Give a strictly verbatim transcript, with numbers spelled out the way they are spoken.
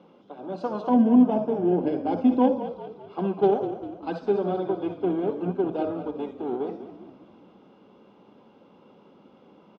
तो मैं समझता हूँ मूल बात तो वो है। बाकी तो हमको आज के जमाने को देखते हुए, उनके उदाहरण को देखते हुए